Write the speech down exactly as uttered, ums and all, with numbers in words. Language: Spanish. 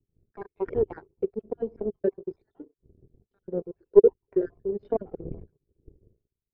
Cartagena, equipo de segunda división, donde buscó el ascenso a primera.